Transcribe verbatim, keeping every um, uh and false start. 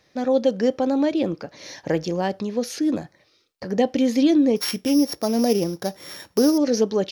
народа Г. Пономаренко родила от него сына. Когда презренный отщепенец Пономаренко был разоблачен